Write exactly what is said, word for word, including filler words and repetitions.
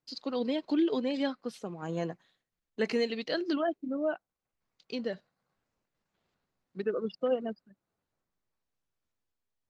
تكون أغنية كل أغنية ليها قصة معينة. لكن اللي بيتقال دلوقتي اللي هو ايه ده، بتبقى مش طايق نفسك.